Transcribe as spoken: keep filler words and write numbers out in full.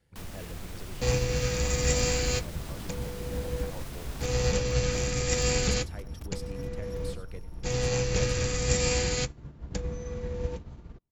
Tight, twisting, technical circuit.